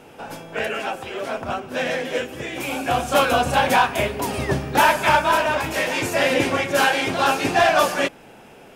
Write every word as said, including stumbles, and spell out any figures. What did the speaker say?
Pero nació cantante y en fin no solo salga él. La cámara te dice y muy clarito a ti te lo